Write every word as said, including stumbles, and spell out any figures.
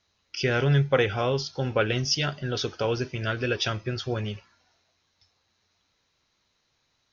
Quedaron emparejados con Valencia en los octavos de final de la Champions Juvenil.